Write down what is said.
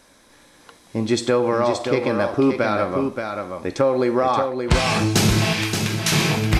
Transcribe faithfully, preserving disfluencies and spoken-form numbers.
and just overall and just kicking overall the poop, kicking out, the of poop out of them. They totally rock. They totally rock.